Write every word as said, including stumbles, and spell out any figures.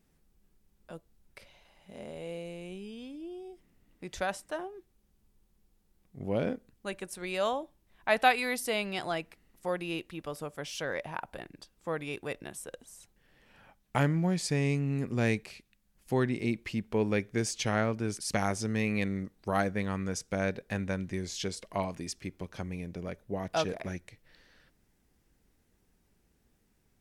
Okay. We trust them? What? Like it's real? I thought you were saying it like forty-eight people, so for sure it happened. forty-eight witnesses. I'm more saying like forty-eight people, like this child is spasming and writhing on this bed, and then there's just all these people coming in to like watch okay. it. Like,